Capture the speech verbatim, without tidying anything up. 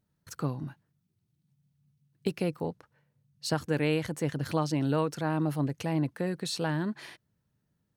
komen. Ik keek op, zag de regen tegen de glas in loodramen van de kleine keuken slaan